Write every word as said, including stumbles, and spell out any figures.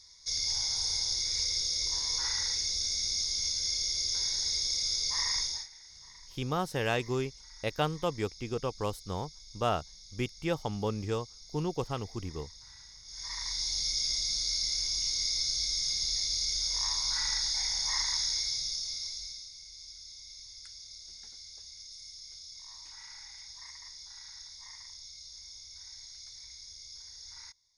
সীমা চেৰাই গৈ একান্ত ব্যক্তিগত প্ৰশ্ন বা বিত্তীয় সম্বন্ধীয় কোনো কথা নুসুধিব।